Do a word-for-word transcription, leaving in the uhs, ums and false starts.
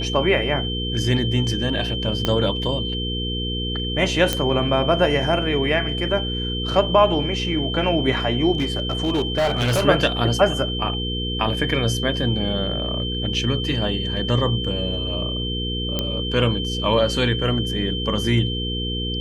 مش طبيعي يعني. زين الدين زيدان اخد تلات دوري ابطال. ماشي يا اسطى، ولما بدأ يهري ويعمل كده خد بعضه ومشي، وكانوا بيحيوه بيسقفوا له وبتاع، لكن انا قرر سمعت انا س... يتهزق. ع- على فكره انا سمعت ان آه، انشيلوتي هي... هيدرب آه، آه، بيراميدز او آه، سوري بيراميدز ايه البرازيل.